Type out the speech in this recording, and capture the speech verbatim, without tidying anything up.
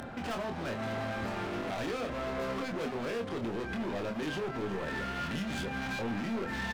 et quarante mètres. Par ailleurs, prévoyons être de retour à la maison pour Noël. Lise, en ville.